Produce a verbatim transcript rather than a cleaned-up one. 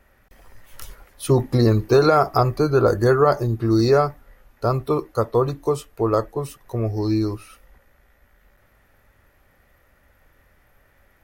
Su clientela antes de la guerra incluía tanto católicos polacos como judíos.